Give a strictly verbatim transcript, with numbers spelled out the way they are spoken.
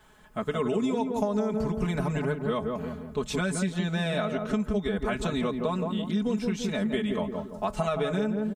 아, 그리고 로니 워커는 브루클린에 합류를 했고요. 또 지난 시즌에 아주 큰 폭의 발전을 이뤘던 이 일본 출신 엔비에이 리거 와타나베는